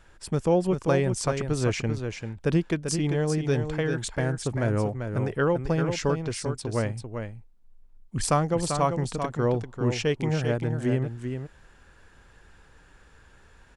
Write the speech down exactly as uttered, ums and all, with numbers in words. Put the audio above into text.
Smith-Oldwick lay in such a position that he could see nearly the entire expanse of meadow and the aeroplane a short distance away. Usanga was talking to the girl, who was shaking her head in vehement